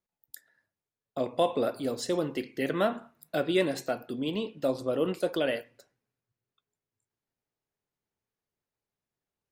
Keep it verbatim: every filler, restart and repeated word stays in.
El poble i el seu antic terme havien estat domini dels barons de Claret.